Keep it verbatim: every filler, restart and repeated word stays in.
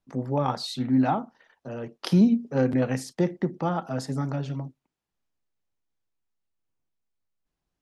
pouvoir à celui-là euh, qui euh, ne respecte pas euh, ses engagements.